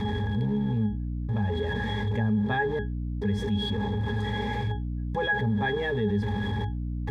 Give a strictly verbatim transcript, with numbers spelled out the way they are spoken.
Vaya, campaña de prestigio. Fue la campaña de des...